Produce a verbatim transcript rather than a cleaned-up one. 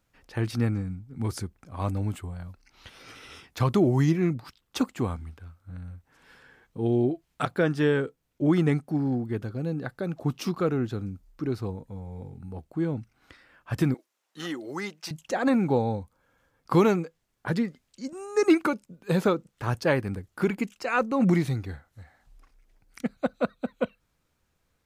잘 지내는 모습 아 너무 좋아요. 저도 오이를 무척 좋아합니다. 오, 아까 이제 오이 냉국에다가는 약간 고춧가루를 저는 뿌려서 어, 먹고요. 하여튼 이 오이 짜는 거 그거는 아주 있는 힘껏 해서 다 짜야 된다. 그렇게 짜도 물이 생겨요.